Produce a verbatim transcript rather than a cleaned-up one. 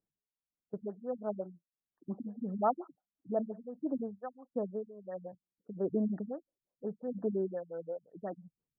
C'est-à-dire, heu, en Côte d'Ivoire, la majorité des gens qui avaient, heu, qui avaient émigré étaient des, heu,